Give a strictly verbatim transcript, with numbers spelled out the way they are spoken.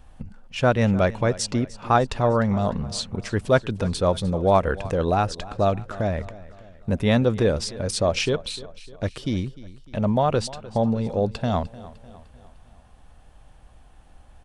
shut in by quite steep, high-towering mountains, which reflected themselves in the water to their last cloudy crag. And at the end of this I saw ships, a quay, and a modest, homely old town.